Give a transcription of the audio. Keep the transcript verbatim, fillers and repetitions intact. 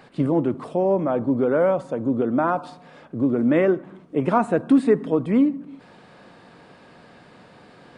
qui vont de Chrome à Google Earth, à Google Maps, à Google Mail. Et grâce à tous ces produits,